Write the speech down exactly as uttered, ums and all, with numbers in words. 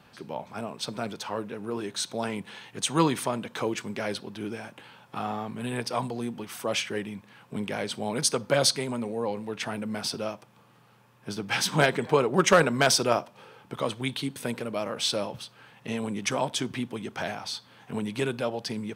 basketball. I don't. Sometimes it's hard to really explain. It's really fun to coach when guys will do that, um, and it's unbelievably frustrating when guys won't. It's the best game in the world, and we're trying to mess it up. Is the best way I can put it. We're trying to mess it up because we keep thinking about ourselves. And when you draw two people, you pass. And when you get a double team, you